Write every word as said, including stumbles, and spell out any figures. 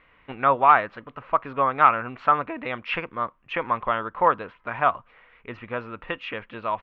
don't know why. It's like, what the fuck is going on? I don't sound like a damn chipmunk, chipmunk when I record this. What the hell? It's because of the pitch shift is all